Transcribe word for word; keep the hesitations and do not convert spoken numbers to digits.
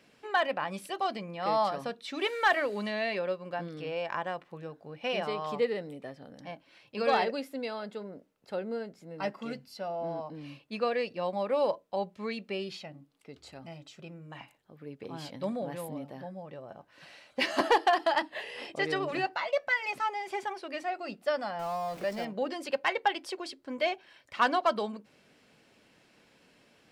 말을 많이 쓰거든요. 그렇죠. 그래서 줄임말을 오늘 여러분과 함께 음. 알아보려고 해요. 이제 기대됩니다, 저는. 네. 이거 알고 있으면 좀 젊어지는 아, 느낌. 그렇죠. 음, 음. 이거를 영어로 abbreviation. 그렇죠. 네, 줄임말. abbreviation. 아, 너무 맞습니다. 어려워요. 너무 어려워요. 좀 우리가 빨리빨리 사는 세상 속에 살고 있잖아요. 그러니까 뭐든지 빨리빨리 치고 싶은데 단어가 너무